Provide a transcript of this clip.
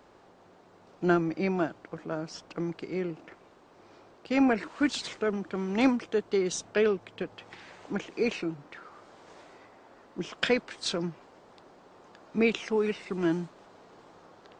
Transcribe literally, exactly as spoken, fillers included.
nam imat ulas tam kiil. Kimal huislam tam nimte tees qilktet mal ilund. Mal qiptsum mil huilman